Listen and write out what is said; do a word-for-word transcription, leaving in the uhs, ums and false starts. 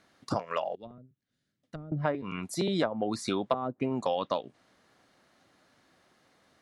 銅鑼灣，但係唔知有無小巴經嗰度